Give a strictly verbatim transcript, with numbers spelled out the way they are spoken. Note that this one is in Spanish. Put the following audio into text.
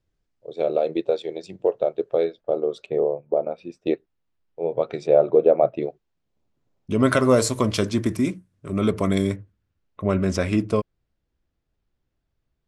O sea, la invitación es importante pues, para los que van a asistir, como para que sea algo llamativo. Yo me encargo de eso con ChatGPT. Uno le pone como el mensajito